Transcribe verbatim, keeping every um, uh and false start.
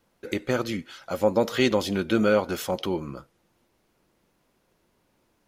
et perdu avant d'entrer dans une demeure de fantôme.